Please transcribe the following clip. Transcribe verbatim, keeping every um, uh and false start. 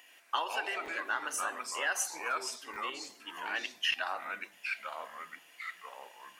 Außerdem übernahm es seine ersten großen Tourneen in die Vereinigten Staaten.